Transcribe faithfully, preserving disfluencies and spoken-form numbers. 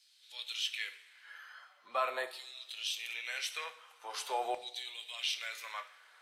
podrške, bar neki unutrašnji ili nešto, pošto ovo ludilo baš ne znam,